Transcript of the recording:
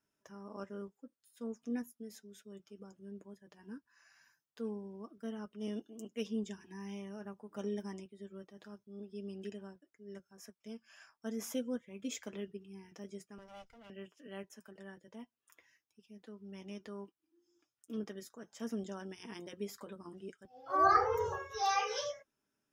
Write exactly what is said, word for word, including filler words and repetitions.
था और कुछ सॉफ्टनेस महसूस हो रही थी बालों में बहुत ज़्यादा ना। तो अगर आपने कहीं जाना है और आपको कलर लगाने की ज़रूरत है तो आप ये मेहंदी लगा लगा सकते हैं। और इससे वो रेडिश कलर भी नहीं आया था जिस तरह रेड सा कलर आता था। ठीक है, तो मैंने तो मतलब इसको अच्छा समझा और मैं आइंदा भी इसको लगाऊंगी। और